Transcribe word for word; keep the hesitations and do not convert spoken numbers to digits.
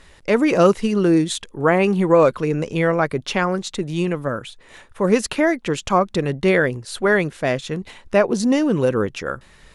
Every oath he loosed rang heroically in the ear like a challenge to the universe, for his characters talked in a daring, swearing fashion that was new in literature.